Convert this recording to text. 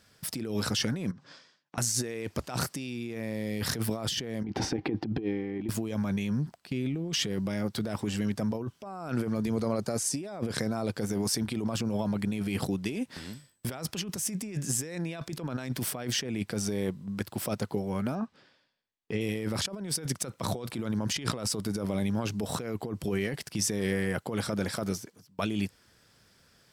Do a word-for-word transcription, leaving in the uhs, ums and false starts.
עפתי לאורך השנים. אז פתחתי חברה שמתעסקת בליווי אמנים, כאילו, שבה, אתה יודע, אנחנו יושבים איתם באולפן, והם לומדים אותם על התעשייה, וכן הלאה כזה, ועושים כאילו משהו נורא מגניב וייחודי, ואז פשוט עשיתי את זה, נהיה פתאום ה-ניין טו פייב שלי כזה, בתקופת הקורונה, ועכשיו אני עושה את זה קצת פחות, כאילו אני ממשיך לעשות את זה, אבל אני ממש בוחר כל פרויקט, כי זה הכל אחד על אחד, אז בא לי